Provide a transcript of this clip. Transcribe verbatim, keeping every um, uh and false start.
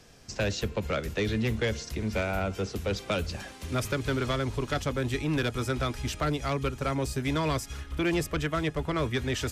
starać się poprawić. Także dziękuję wszystkim za, za super wsparcie. Następnym rywalem Hurkacza będzie inny reprezentant Hiszpanii, Albert Ramos Vinolas, który niespodziewanie pokonał w jednej